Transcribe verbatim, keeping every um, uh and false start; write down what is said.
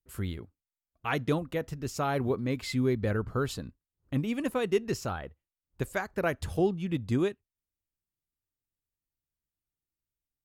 for you. I don't get to decide what makes you a better person. And even if I did decide, the fact that I told you to do it